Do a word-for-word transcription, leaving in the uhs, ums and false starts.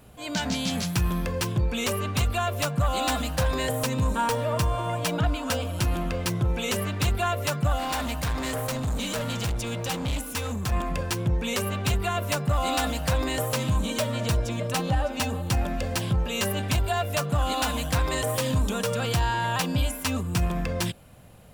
Imami, please pick up your call. Imami kamesimu. Hello, Imami we. Please pick up your call. Imami kamesimu. Iyo nije chuta miss you. Please pick up your call. Imami kamesimu. Iyo nije chuta love you. Please pick up your call. Imami kamesimu. Toto ya I miss you.